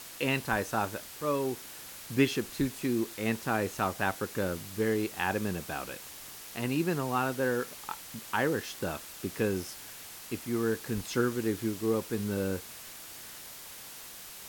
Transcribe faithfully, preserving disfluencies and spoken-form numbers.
anti-South, pro-Bishop Tutu, anti-South Africa, very adamant about it. And even a lot of their Irish stuff, because if you were a conservative who grew up in the